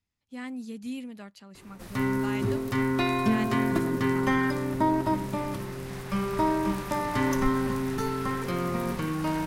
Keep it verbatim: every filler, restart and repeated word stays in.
Yani yedi yirmi dört çalışmak zorundaydım. Yani